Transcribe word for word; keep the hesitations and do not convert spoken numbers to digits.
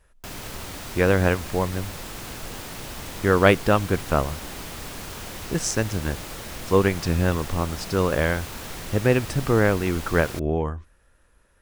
The other had informed him. "You are right dumb, good fellow." This sentiment, floating to him upon the still air, had made him temporarily regret war.